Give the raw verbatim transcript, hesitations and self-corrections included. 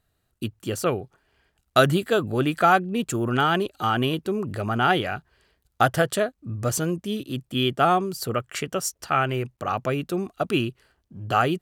इत्यसौ अधिकगोलिकाग्निचूर्णानि आनेतुं गमनाय अथ च बसन्ती इत्येतां सुरक्षितस्थाने प्रापयितुम् अपि दायि